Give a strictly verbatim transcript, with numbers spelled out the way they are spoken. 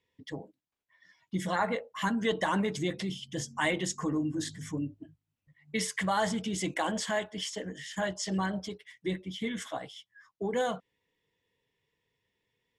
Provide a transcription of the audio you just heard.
betonen. Die Frage, haben wir damit wirklich das Ei des Kolumbus gefunden? Ist quasi diese Ganzheitlichkeitssemantik wirklich hilfreich? Oder